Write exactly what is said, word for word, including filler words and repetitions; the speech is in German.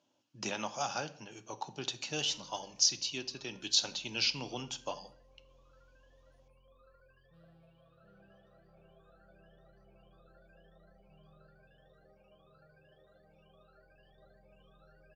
Der noch erhaltene überkuppelte Kirchenraum zitierte den byzantinischen Rundbau.